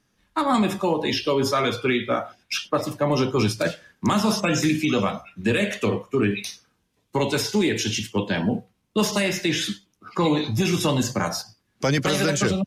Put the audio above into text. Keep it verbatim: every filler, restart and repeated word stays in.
a mamy wkoło tej szkoły salę, z której ta placówka może korzystać, ma zostać zlikwidowana. Dyrektor, który protestuje przeciwko temu, zostaje z tej szkoły wyrzucony z pracy. Panie prezydencie,